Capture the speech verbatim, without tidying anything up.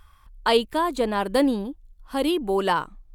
ऎका जनार्दनीं हरि बोला.